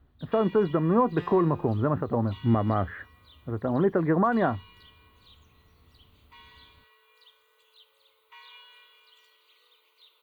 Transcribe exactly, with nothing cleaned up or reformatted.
אפשר למצוא הזדמנויות בכל מקום, זה מה שאתה אומר. ממש. אז אתה ממליץ על גרמניה?